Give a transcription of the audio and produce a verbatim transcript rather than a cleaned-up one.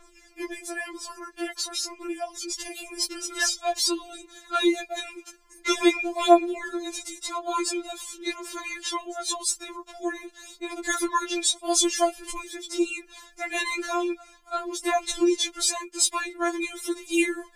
You make plans for next or somebody else is taking this business? Yes, absolutely. I have been doing a lot more into detail wise of the you know, financial results they reported. You know, the profit margins also dropped for twenty fifteen. Their net income uh, was down twenty-two percent despite revenue for the year.